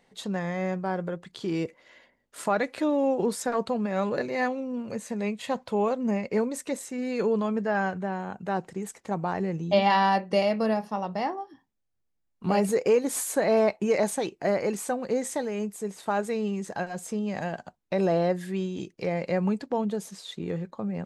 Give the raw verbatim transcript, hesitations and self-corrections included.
né, Bárbara? Porque fora que o, o Selton Mello, ele é um excelente ator, né? Eu me esqueci o nome da, da, da atriz que trabalha É ali, a Débora Falabella? É, mas eles, é, e essa, aí, é, eles são excelentes, eles fazem, assim, é, é leve, é, é muito bom de assistir, eu recomendo.